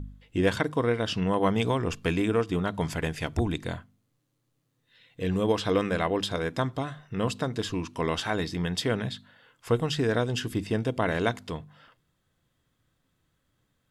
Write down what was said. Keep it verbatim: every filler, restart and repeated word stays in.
y dejar correr a su nuevo amigo los peligros de una conferencia pública. El nuevo salón de la Bolsa de Tampa, no obstante sus colosales dimensiones, fue considerado insuficiente para el acto,